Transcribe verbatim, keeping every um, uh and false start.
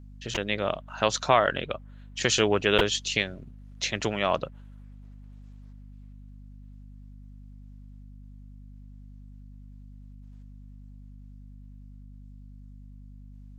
就是那个 healthcare 那个，确实我觉得是挺挺重要的。